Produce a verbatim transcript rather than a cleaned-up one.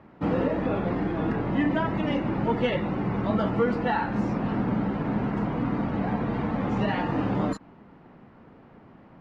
You're not gonna, okay, on the first pass. Exactly.